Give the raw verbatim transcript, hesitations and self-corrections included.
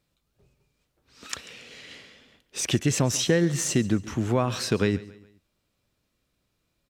Ce qui est essentiel, c'est de pouvoir se